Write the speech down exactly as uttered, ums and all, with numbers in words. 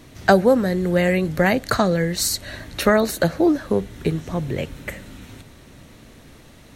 A woman wearing bright colors twirls a hula hoop in public.